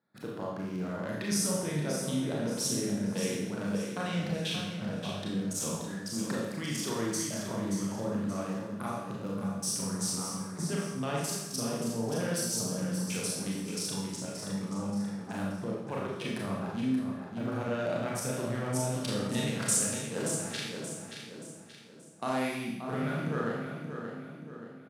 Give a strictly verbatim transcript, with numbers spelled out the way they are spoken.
the puppy or, or do something that you end up saving the day without any intention uh, of doing so. So we've got three stories uh, for you recorded live at the Dublin Story Slam. Different nights, some of them were winners, some of them were just really good stories that came along. Um, but what about you, Colin? Have you ever had a, an accidental hero moment or any accidental? Yes, yes, yes. I remember.